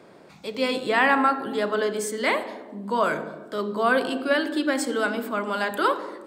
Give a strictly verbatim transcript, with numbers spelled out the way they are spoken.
এতিয়া ইয়াৰ আমাক উলিয়াবলৈ দিছিলে গড় তো গড় ইকুৱেল কি পাইছিলো আমি ফৰ্মুলাটো